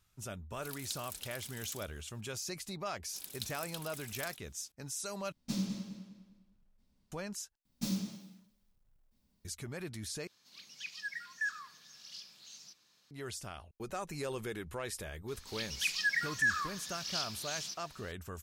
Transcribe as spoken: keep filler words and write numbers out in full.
On buttery soft cashmere sweaters from just sixty bucks, Italian leather jackets, and so much. Quince is committed to say your style without the elevated price tag with Quince. Go to quince dot com slash upgrade for